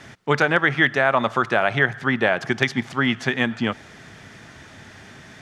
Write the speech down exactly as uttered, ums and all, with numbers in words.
which I never hear dad on the first dad. I hear three dads because it takes me three to end, you know.